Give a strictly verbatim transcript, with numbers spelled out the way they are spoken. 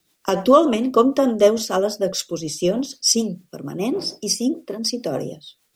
Actualment compta amb deu sales d'exposicions, cinc permanents i cinc transitòries.